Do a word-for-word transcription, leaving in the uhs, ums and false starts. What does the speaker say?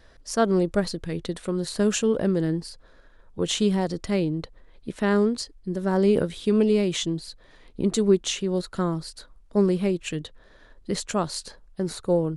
Suddenly precipitated from the social eminence which he had attained, he found, in the valley of humiliations into which he was cast, only hatred, distrust, and scorn.